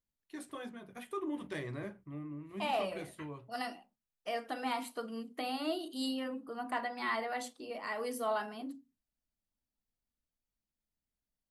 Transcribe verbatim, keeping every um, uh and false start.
Questões mentais. Acho que todo mundo tem, né? Não, não, não existe uma É, pessoa. o ne- eu também acho que todo mundo tem, e eu- no caso da minha área, eu acho que ah, o isolamento